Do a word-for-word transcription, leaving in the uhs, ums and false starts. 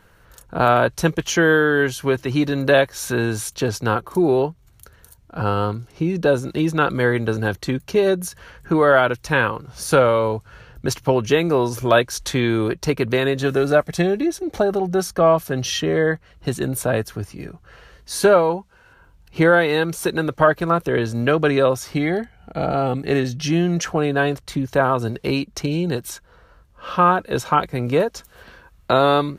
Uh, temperatures with the heat index is just not cool. Um, he doesn't, he's not married and doesn't have two kids who are out of town. So Mister Poljangles likes to take advantage of those opportunities and play a little disc golf and share his insights with you. So here I am sitting in the parking lot. There is nobody else here. Um, it is June twenty-ninth, two thousand eighteen. It's hot as hot can get. Um,